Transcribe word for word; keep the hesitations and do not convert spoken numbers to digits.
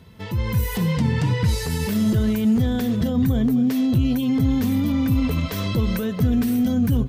නොයන ගමන් ගිහින් ඔබ දුන්නු දුක්